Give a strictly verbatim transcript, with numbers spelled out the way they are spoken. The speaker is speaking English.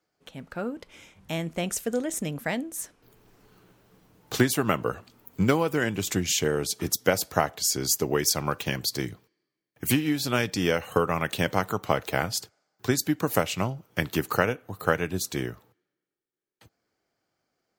Camp Code. And thanks for the listening, friends. Please remember, no other industry shares its best practices the way summer camps do. If you use an idea heard on a Camp Hacker podcast, please be professional and give credit where credit is due.